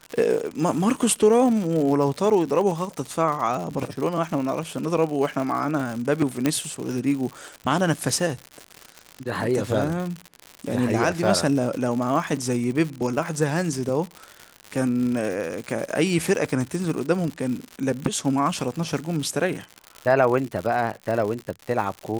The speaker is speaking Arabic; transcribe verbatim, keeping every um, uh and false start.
آه، ما- ماركوس تورام ولو طاروا يضربوا خط دفاع برشلونة، واحنا ما نعرفش نضربه، واحنا معانا مبابي وفينيسيوس ورودريجو، معانا نفسات. دي انت حقيقة فعلا. فاهم؟ دي يعني حقيقة العيال دي فعلا. مثلا لو لو مع واحد زي بيب ولا واحد زي هانز ده اهو، كان آه، كا- اي فرقة كانت تنزل قدامهم كان لبسهم عشرة اتناشر جون مستريح. ده لو انت بقى ده لو انت بتلعب كورة